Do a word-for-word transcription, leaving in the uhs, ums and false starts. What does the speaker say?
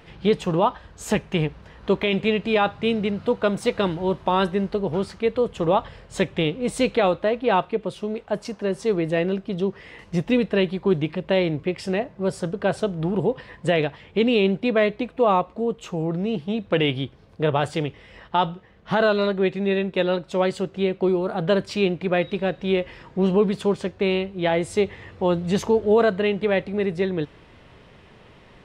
ये छुड़वा सकते हैं। तो कंटिन्यूटी आप तीन दिन तो कम से कम और पाँच दिन तक तो हो सके तो छुड़वा सकते हैं। इससे क्या होता है कि आपके पशु में अच्छी तरह से वेजाइनल की जो जितनी भी तरह की कोई दिक्कत है, इन्फेक्शन है, वह सब का सब दूर हो जाएगा। यानी एंटीबायोटिक तो आपको छोड़नी ही पड़ेगी गर्भाशय में। अब हर अलग अलग वेटरनरियन की अलग चॉइस होती है, कोई और अदर अच्छी एंटीबायोटिक आती है उस वो भी छोड़ सकते हैं, या इससे जिसको और अदर एंटीबायोटिक में रिजल्ट मिल